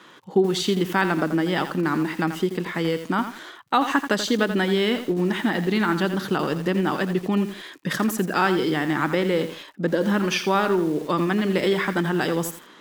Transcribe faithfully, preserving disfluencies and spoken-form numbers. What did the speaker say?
وهو الشيء اللي فعلا بدنا إياه أو كنا عم نحلم فيه كل حياتنا، أو حتى شيء بدنا إياه ونحن قادرين عن جد نخلقه قدامنا. أوقات بيكون بخمس دقايق، يعني عبالي بدي أظهر مشوار ومن ملاقي حدا هلأ يوصل